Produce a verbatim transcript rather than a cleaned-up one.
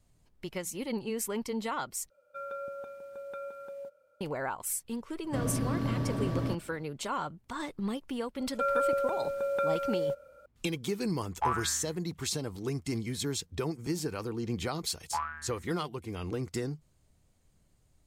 Because you didn't use LinkedIn Jobs. Anywhere else, including those who aren't actively looking for a new job, but might be open to the perfect role, like me. In a given month, over seventy percent of LinkedIn users don't visit other leading job sites. So if you're not looking on LinkedIn,